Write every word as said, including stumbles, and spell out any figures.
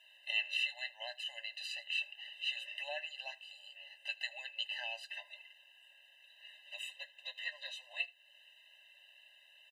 and she went right through an intersection. She was bloody lucky that there weren't any cars coming. The, the, the pedal just went